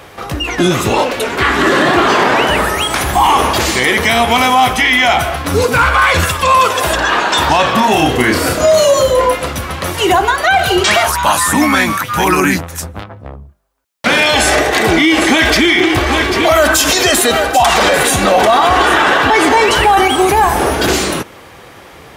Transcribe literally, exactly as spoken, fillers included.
Uwo. Cerca polewakija. Udawaj spód! Padłbyś. Ira ma nalikę. Spasumenk polorit. I kači. Ara čtyřicet padlec nova.